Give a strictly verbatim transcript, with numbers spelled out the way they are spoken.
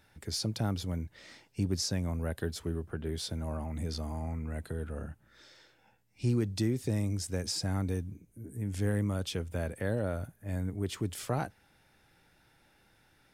Because sometimes when he would sing on records we were producing or on his own record, or he would do things that sounded very much of that era, and which would frighten